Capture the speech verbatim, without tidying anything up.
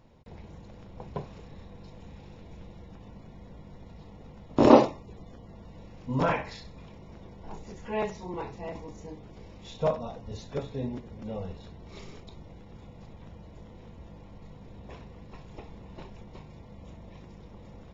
Max. That's disgraceful, Max Edwardson. Stop that disgusting noise.